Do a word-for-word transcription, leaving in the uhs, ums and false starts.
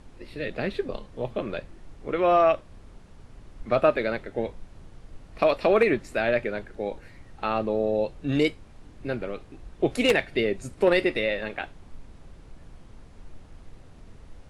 しない大丈夫なの？わかんない。俺は、バターというかなんかこう、た、倒れるって言ったらあれだけどなんかこう、あの、ね、なんだろう、起きれなくてずっと寝てて、なんか、